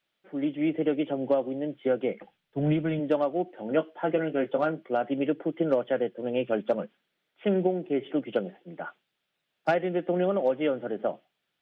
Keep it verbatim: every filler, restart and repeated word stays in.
분리주의 세력이 점거하고 있는 지역에 독립을 인정하고 병력 파견을 결정한 블라디미르 푸틴 러시아 대통령의 결정을 침공 개시로 규정했습니다. 바이든 대통령은 어제 연설에서